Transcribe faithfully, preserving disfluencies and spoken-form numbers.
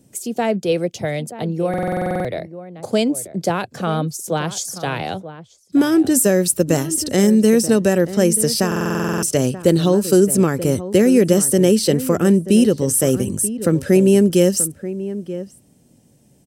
sixty-five day returns on your order. Quince.com slash style. Mom deserves the best, and there's no better place to shop today than Whole Foods Market. They're your destination for unbeatable savings, from premium gifts